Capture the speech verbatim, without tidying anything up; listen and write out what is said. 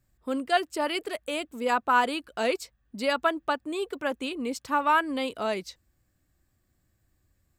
हुनकर चरित्र एक व्यापारीक अछि जे अपन पत्नीक प्रति निष्ठावान नहि अछि।